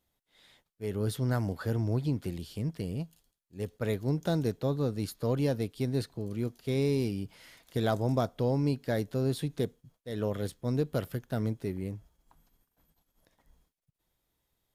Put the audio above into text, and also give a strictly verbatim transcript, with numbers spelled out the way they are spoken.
pero es una mujer muy inteligente, ¿eh? Le preguntan de todo, de historia, de quién descubrió qué, y que la bomba atómica y todo eso, y te, te lo responde perfectamente bien.